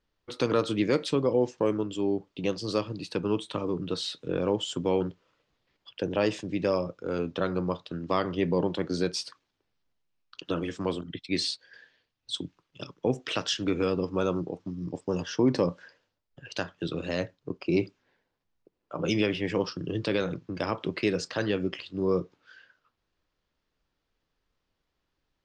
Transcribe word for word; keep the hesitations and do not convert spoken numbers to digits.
dann gerade so die Werkzeuge aufräumen und so, die ganzen Sachen, die ich da benutzt habe, um das äh, rauszubauen. Hab den Reifen wieder äh, dran gemacht, den Wagenheber runtergesetzt. Dann habe ich einfach mal so ein richtiges so, ja, Aufplatschen gehört auf meiner, auf, auf meiner Schulter. Ich dachte mir so, hä, okay. Aber irgendwie habe ich mich auch schon im Hintergedanken gehabt, okay, das kann ja wirklich nur